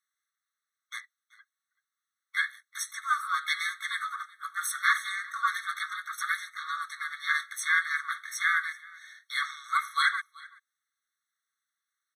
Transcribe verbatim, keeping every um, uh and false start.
especiales, armas especiales, y es muy bueno.